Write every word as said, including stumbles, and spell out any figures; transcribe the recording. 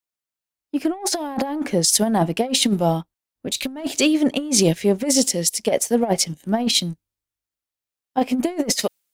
You can also add anchors to a navigation bar, which can make it even easier for your visitors to get to the right information. I can do this for